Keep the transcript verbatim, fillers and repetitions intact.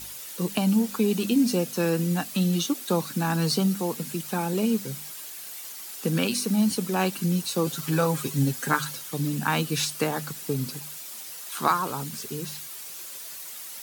En hoe kun je die inzetten in je zoektocht naar een zinvol en vitaal leven? De meeste mensen blijken niet zo te geloven in de kracht van hun eigen sterke punten. Falangst is